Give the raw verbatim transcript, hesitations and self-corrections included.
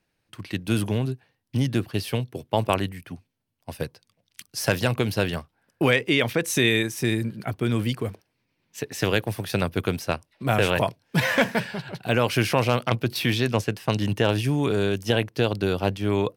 toutes les deux secondes, ni de pression pour pas en parler du tout, en fait. Ça vient comme ça vient. Ouais, et en fait, c'est, c'est un peu nos vies, quoi. C'est, c'est vrai qu'on fonctionne un peu comme ça. Bah, c'est je vrai. crois. Alors, je change un, un peu de sujet dans cette fin d'interview. Euh, directeur de Radio